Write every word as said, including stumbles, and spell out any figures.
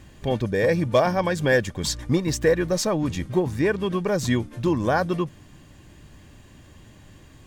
ponto br barra mais médicos. Ministério da Saúde, Governo do Brasil, do lado do